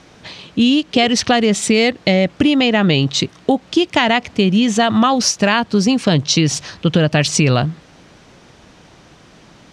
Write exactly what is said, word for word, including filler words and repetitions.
E quero esclarecer, é, primeiramente, o que caracteriza maus tratos infantis, doutora Tarsila?